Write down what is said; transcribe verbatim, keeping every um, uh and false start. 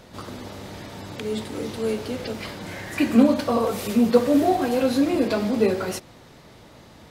Лиш двоє, двоє діток. Ну, от, допомога, я розумію, там буде якась.